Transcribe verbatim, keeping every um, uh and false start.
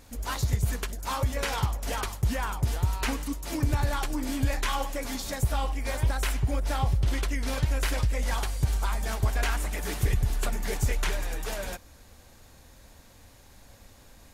Acheter c'est pour arrière. Pour tout le monde là où il est, quelle richesse qui reste assis content, mais qui rentre sur le y'a. I know what the last I get it, some good chick.